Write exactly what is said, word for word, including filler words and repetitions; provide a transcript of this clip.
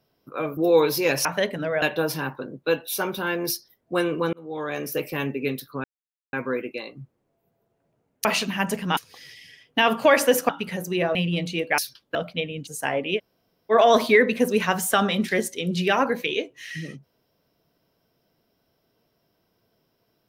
of wars, yes, in the that does happen. But sometimes when when the war ends, they can begin to collaborate again. Question had to come up. Now, of course, this because we are Canadian Geographic Canadian Society. We're all here because we have some interest in geography. Mm-hmm.